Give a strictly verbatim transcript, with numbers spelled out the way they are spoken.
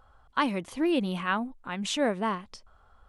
I heard three anyhow, I'm sure of that.